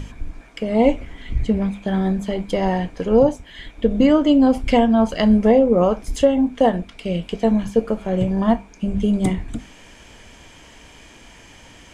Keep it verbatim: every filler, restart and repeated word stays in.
Oke, cuma keterangan saja. Terus, the building of canals and railroads strengthened. Oke, kita masuk ke kalimat intinya.